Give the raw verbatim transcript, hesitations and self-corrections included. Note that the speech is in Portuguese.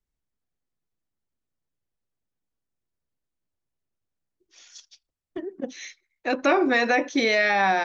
Eu tô vendo aqui